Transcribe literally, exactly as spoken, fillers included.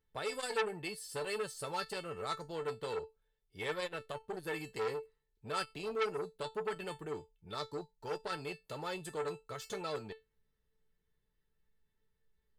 పైవాళ్ళ నుండి సరైన సమాచారం రాకపోవడంతో ఏవైనా తప్పులు జరిగితే నా టీంలను తప్పుపట్టినప్పుడు నాకు కోపాన్ని తమాయించుకోవడం కష్టంగా ఉంది.